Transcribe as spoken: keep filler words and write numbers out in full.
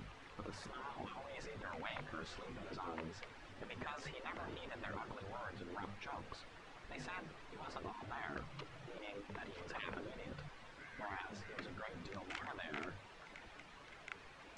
But the snob always either awake or asleep in his eyes, and because he never heeded their ugly words and rough jokes, they said he wasn't all there, meaning that he was half an idiot, whereas he was a great deal more there.